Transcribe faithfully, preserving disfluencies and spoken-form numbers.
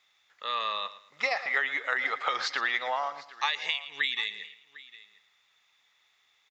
Uh, yeah, are you are you opposed to reading along? I hate reading.